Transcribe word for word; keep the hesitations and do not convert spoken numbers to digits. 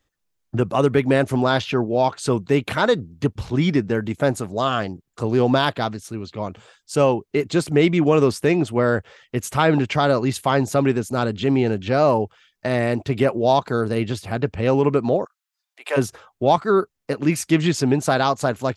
The other big man from last year walked, so they kind of depleted their defensive line. Khalil Mack obviously was gone. So it just may be one of those things where it's time to try to at least find somebody that's not a Jimmy and a Joe. And to get Walker, they just had to pay a little bit more because Walker at least gives you some inside outside flex.